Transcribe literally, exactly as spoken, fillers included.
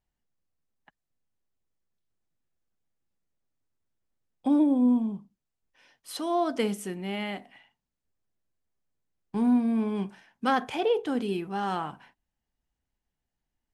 うんうん。そうですね。うんうんうん。まあ、テリトリーは、